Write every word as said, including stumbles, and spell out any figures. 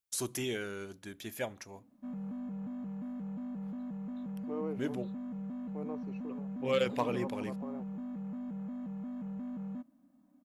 sauter euh, de pied ferme, tu vois. Ouais, ouais, mais bon. Ouais, non, c'est chaud. Là. Ouais, parlez, parlez.